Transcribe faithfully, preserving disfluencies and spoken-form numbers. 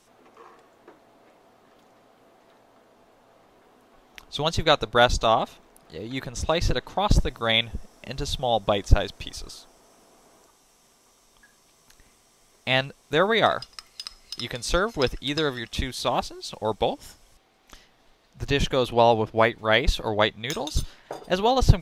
So once you've got the breast off, you can slice it across the grain into small bite-sized pieces. And there we are. You can serve with either of your two sauces, or both. The dish goes well with white rice or white noodles, as well as some